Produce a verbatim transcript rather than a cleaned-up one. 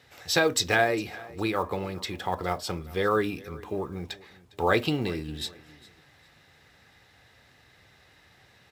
So, today we are going to talk about some very important breaking news